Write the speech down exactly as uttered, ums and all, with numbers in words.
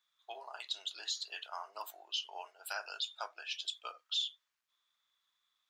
All items listed are novels or novellas published as books.